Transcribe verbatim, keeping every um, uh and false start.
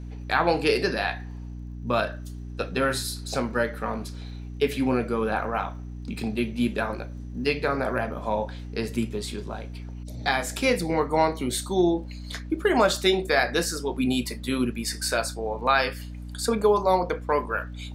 I won't get into that, but th- there's some breadcrumbs if you want to go that route. You can dig deep down the, dig down that rabbit hole as deep as you'd like. As kids, when we're going through school, we pretty much think that this is what we need to do to be successful in life, so we go along with the program.